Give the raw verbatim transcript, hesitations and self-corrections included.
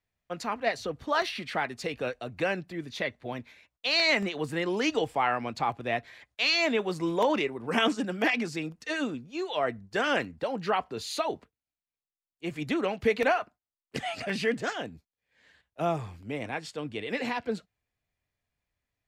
On top of that, so plus you tried to take a, a gun through the checkpoint, and it was an illegal firearm on top of that, and it was loaded with rounds in the magazine. Dude, you are done. Don't drop the soap. If you do, don't pick it up because you're done. Oh, man, I just don't get it. And it happens